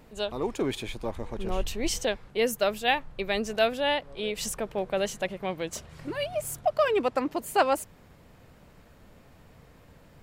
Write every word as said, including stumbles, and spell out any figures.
Widzę. Ale uczyłyście się trochę chociaż. No oczywiście. Jest dobrze i będzie dobrze i wszystko poukłada się tak, jak ma być. No i spokojnie, bo tam podstawa